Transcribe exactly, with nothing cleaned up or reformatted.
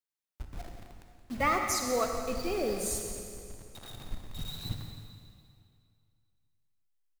That's what it is.